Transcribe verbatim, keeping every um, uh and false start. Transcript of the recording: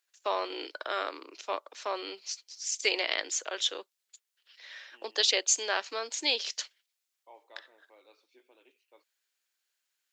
von, ähm, von, von Szene eins. Also mhm. unterschätzen darf man es nicht. Auf gar keinen Fall. Das ist auf jeden Fall eine richtig krasse.